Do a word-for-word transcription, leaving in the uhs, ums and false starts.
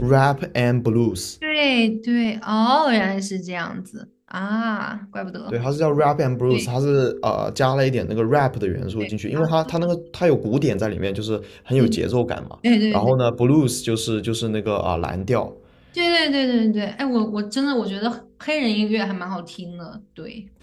rap and blues。对对，哦，原来是这样子啊，怪不对，得。它是叫 rap and blues，对它是呃加了一点那个 rap 的元素对进去，因为它它那个它有鼓点在里面，就是很有节奏感嘛。对对对然后呢，blues 就是就是那个啊、蓝调。对对对对对，哎，我我真的我觉得黑人音乐还蛮好听的，对。